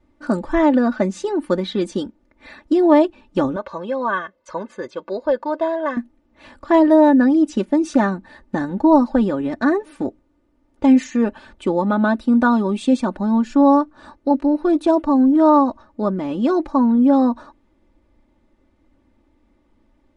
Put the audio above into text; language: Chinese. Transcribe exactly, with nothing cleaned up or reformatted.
很快乐、很幸福的事情，因为有了朋友啊，从此就不会孤单啦。快乐能一起分享，难过会有人安抚。但是酒窝妈妈听到有一些小朋友说，我不会交朋友，我没有朋友。